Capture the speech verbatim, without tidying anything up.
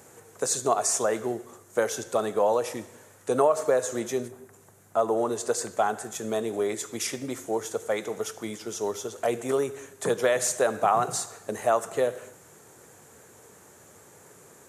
This is not a Sligo versus Donegal issue. The North West region alone is disadvantaged in many ways. We shouldn't be forced to fight over squeezed resources. Ideally, to address the imbalance in healthcare,